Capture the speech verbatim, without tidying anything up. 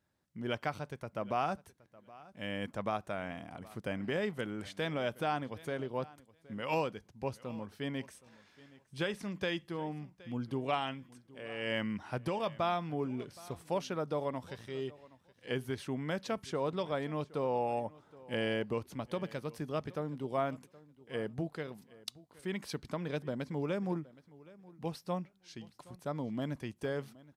מלקחת את הטבעת, טבעת האליפות ה-אן בי איי, ולשתיהן לא יצא, אני רוצה לראות מאוד את בוסטון מול פיניקס. ג'ייסון טייטום מול דורנט, הדור הבא מול סופו של הדור הנוכחי, איזשהו מצ'אפ שעוד לא ראינו אותו בעוצמתו בכזאת סדרה, פתאום עם דורנט, בוקר, פיניקס שפתאום נראית באמת מעולה מול בוסטון, שהיא קבוצה מאומנת היטב,